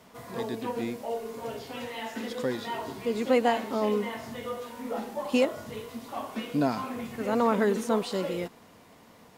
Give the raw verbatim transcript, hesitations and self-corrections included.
They did the beat. It's crazy. Did you play that um here? Nah. Because I know I heard some shit here.